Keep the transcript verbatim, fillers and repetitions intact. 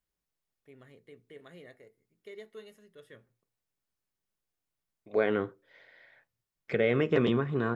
¿Te imagi- te, te imaginas? ¿Qué, qué harías tú en esa situación? Bueno, créeme que me he imaginado